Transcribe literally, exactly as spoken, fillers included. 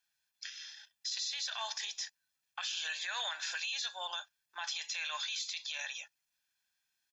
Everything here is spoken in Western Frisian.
Se sizze altyd, as je je leauwen ferlieze wolle, moat je teology studearje.